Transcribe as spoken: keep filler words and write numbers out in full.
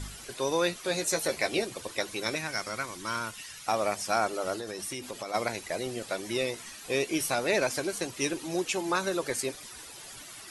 Todo esto es ese acercamiento, porque al final es agarrar a mamá, abrazarla, darle besitos, palabras de cariño también, eh, y saber, hacerle sentir mucho más de lo que siempre